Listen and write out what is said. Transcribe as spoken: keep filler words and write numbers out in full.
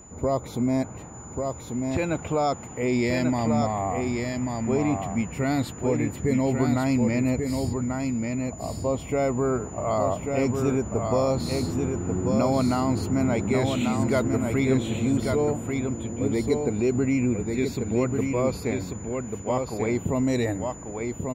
Approximate, approximate ten o'clock a m I'm, uh, a m I'm waiting uh, to be transported. It's been over nine minutes. It's been over nine minutes. Uh, bus driver, uh, bus driver exited the uh, bus. Exited the bus. No announcement. I guess no she's got the freedom to do so. Got the freedom to do or they so. Get the liberty to just aboard the bus and walk away from it and walk away from.